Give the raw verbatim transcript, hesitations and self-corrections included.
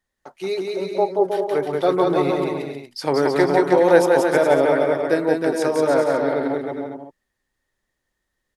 Aquí un poco preguntándome sobre, sobre qué motor escoger. Tengo pensado